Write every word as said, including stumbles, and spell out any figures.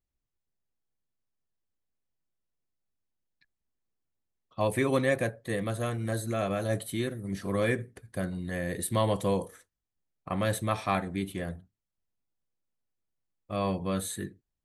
هو في اغنيه كانت مثلا نازله بقالها كتير مش قريب، كان اسمها مطار، عمال اسمعها على ريبيت يعني. اه بس